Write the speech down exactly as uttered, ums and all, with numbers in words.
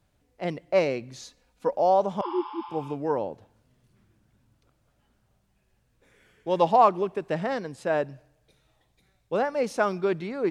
and eggs for all the hungry people of the world. Well, the hog looked at the hen and said, well, that may sound good to you.